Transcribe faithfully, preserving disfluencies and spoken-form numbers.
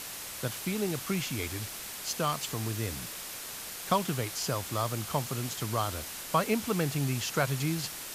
that feeling appreciated starts from within. Cultivate self-love and confidence to RADA. By implementing these strategies,